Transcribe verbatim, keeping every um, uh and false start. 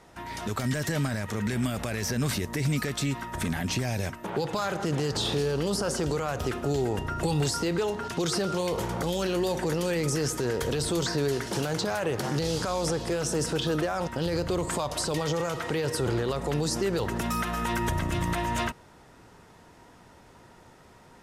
Deocamdată, marea problemă pare să nu fie tehnică, ci financiară. O parte, deci, nu s-a asigurat cu combustibil. Pur și simplu, în unele locuri nu există resurse financiare. Din cauza că ăsta e sfârșit de an, în legătură cu faptul că s-au majorat prețurile la combustibil.